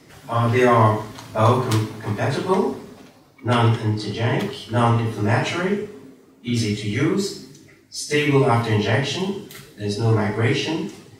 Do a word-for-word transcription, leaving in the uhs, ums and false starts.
Uh, they are biocompatible, non-antigenic, non-inflammatory, easy to use, stable after injection, there's no migration,